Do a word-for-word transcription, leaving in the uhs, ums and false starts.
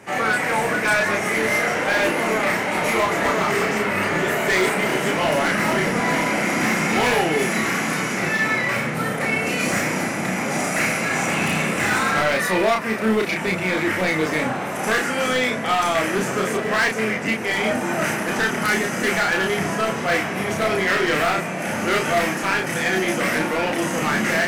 For older guys like you, and you want more confidence. Save people do all actually. Whoa! Alright, so walk me through what you're thinking as you're playing this game. Personally, um, this is a surprisingly deep game in terms of how you have to take out enemies and stuff. Like you was telling me earlier, last there was um, times the enemies are invulnerable to my attack,